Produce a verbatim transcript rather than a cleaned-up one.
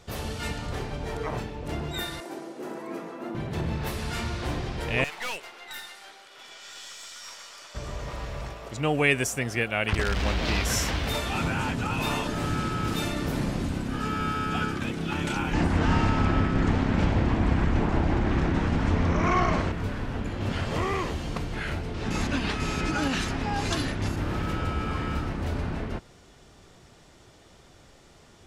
And go. There's no way this thing's getting out of here in one piece.